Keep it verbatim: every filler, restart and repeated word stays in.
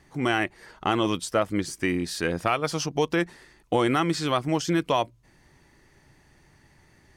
Έχουμε άνοδο της στάθμης της θάλασσας, οπότε ο ενάμισι βαθμός είναι το